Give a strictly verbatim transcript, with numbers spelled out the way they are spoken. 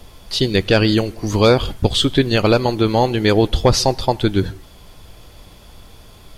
Tine Carillon-Couvreur pour soutenir l'amendement numéro trois cent trente-deux.